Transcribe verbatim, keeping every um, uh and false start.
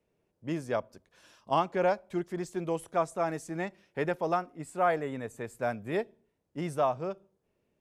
Biz yaptık. Ankara, Türk-Filistin Dostluk Hastanesi'ni hedef alan İsrail'e yine seslendi. İzahı